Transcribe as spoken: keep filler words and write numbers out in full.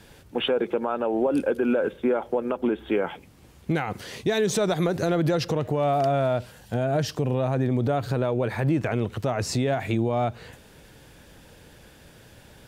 مشاركة معنا والأدلاء السياح والنقل السياحي. نعم، يعني أستاذ أحمد أنا بدي أشكرك وأشكر هذه المداخلة والحديث عن القطاع السياحي و